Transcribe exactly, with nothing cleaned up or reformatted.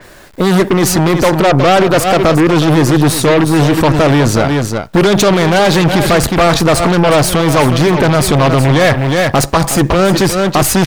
em reconhecimento ao trabalho das catadoras de resíduos sólidos de Fortaleza. Durante a homenagem que faz parte das comemorações ao Dia Internacional da Mulher, as participantes assistem